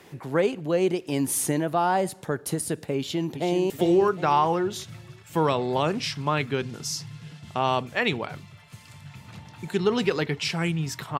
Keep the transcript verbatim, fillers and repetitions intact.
Great way to incentivize participation paying. Four dollars for a lunch? My goodness. Um, anyway, you could literally get like a Chinese con